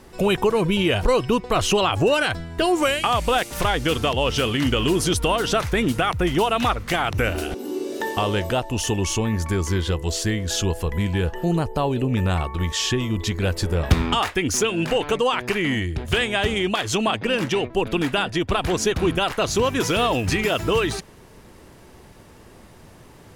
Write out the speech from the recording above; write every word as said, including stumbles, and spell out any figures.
com economia. Produto para sua lavoura? Então vem! A Black Friday da loja Linda Luz Store já tem data e hora marcada. A Legato Soluções deseja a você e sua família um Natal iluminado e cheio de gratidão. Atenção, Boca do Acre! Vem aí mais uma grande oportunidade para você cuidar da sua visão. Dia dois